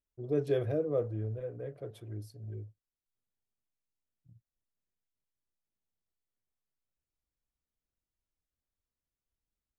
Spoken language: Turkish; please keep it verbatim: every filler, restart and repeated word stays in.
Burada cevher var diyor. Ne, ne kaçırıyorsun diyor.